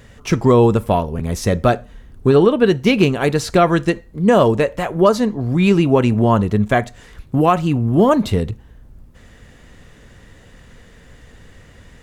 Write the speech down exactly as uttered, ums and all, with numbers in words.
to grow the following, I said. But with a little bit of digging, I discovered that no, that that wasn't really what he wanted. In fact, what he wanted